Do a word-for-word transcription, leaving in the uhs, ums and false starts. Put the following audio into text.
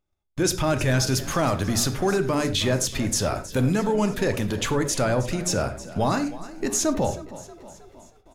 This podcast is proud to be supported by Jets Pizza, the number one pick in Detroit-style pizza. Why? It's simple.